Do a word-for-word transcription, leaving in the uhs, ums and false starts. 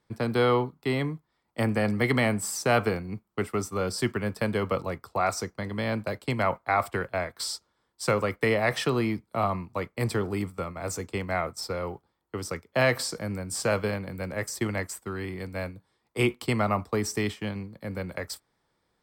Nintendo game. And then Mega Man seven, which was the Super Nintendo, but like classic Mega Man, that came out after X. So like they actually um, like interleaved them as they came out. So it was like X and then seven and then X two and X three and then eight came out on PlayStation and then X.